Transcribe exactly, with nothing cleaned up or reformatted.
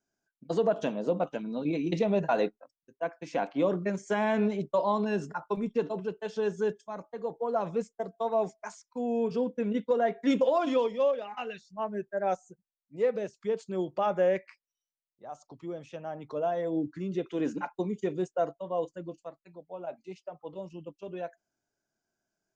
No zobaczymy, zobaczymy. No jedziemy dalej. Tak czy siak. Jorgensen i to on znakomicie dobrze też z czwartego pola wystartował w kasku żółtym Nikolaj Klimt. Oj, oj, oj, ależ mamy teraz niebezpieczny upadek. Ja skupiłem się na Nikolaju Klimcie, który znakomicie wystartował z tego czwartego pola, gdzieś tam podążył do przodu jak